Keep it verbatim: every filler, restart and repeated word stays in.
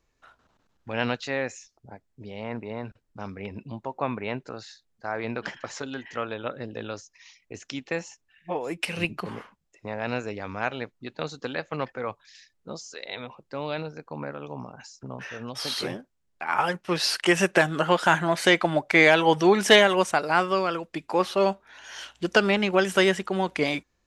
Buenas noches. Ah, bien, bien. Hambrien- un poco hambrientos. Estaba viendo qué pasó el del trolelo- el de los esquites ¡Ay, qué y rico! tenía, tenía ganas de llamarle. Yo tengo su teléfono, pero no sé, mejor tengo ganas de comer algo más. No, pero no sé Sí. qué. Ay, pues, ¿qué se te antoja? No sé, como que algo dulce, algo salado, algo picoso. Yo también igual estoy así como que